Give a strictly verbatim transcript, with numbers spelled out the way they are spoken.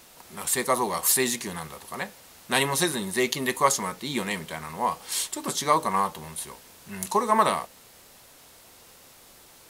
成果増が不正受給なんだとかね、何もせずに税金で食わしてもらっていいよねみたいなのはちょっと違うかなと思うんですよ。うん、これがまだ